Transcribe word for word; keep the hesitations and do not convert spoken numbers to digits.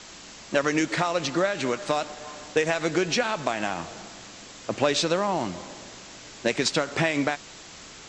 Every new college graduate thought they'd have a good job by now, a place of their own. They could start paying back